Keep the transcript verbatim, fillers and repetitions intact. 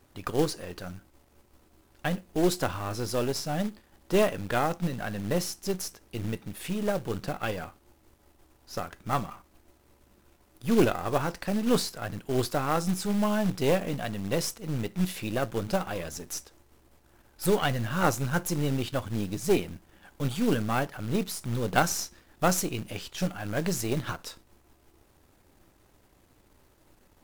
Die Großeltern. Ein Osterhase soll es sein, der im Garten in einem Nest sitzt, inmitten vieler bunter Eier, sagt Mama. Jule aber hat keine Lust, einen Osterhasen zu malen, der in einem Nest inmitten vieler bunter Eier sitzt. So einen Hasen hat sie nämlich noch nie gesehen, und Jule malt am liebsten nur das, was sie in echt schon einmal gesehen hat.